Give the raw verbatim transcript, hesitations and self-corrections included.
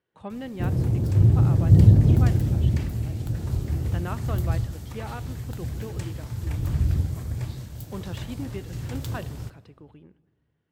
kommenden Jahr zunächst unverarbeitetes Schweinefleisch gekennzeichnet. Danach sollen weitere Tierarten, Produkte und die Gastronomie hinzukommen. Unterschieden wird in fünf Haltungskategorien.